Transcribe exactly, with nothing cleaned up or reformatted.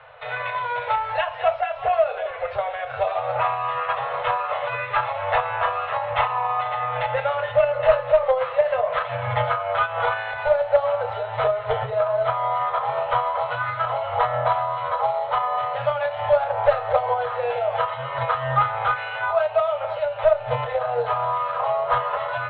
Las cosas pueden ir mucho mejor. Mi mano fuerte como el hielo, fuego me siento en tu piel. Mi amor es fuerte como el hielo, fuego me siento en tu piel.